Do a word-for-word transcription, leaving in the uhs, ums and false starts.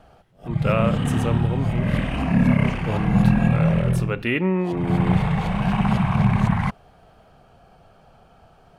und da zusammen rumhängt. Und äh, also bei denen